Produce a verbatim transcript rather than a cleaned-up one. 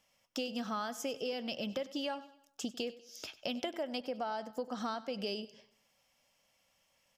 कि यहाँ से एयर ने एंटर किया, ठीक है। एंटर करने के बाद वो कहाँ पे गई,